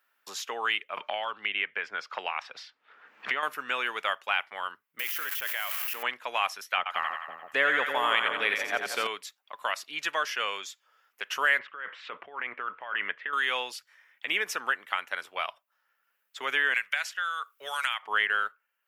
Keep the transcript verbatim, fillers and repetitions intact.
The story of our media business, Colossus. If you aren't familiar with our platform, make sure to check out join colossus dot com. There you'll find our latest episodes across each of our shows, the transcripts, supporting third-party materials, and even some written content as well. So whether you're an investor or an operator,